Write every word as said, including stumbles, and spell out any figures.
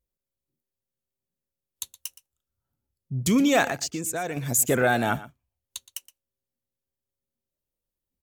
Duniya a cikin tsarin hasken rana.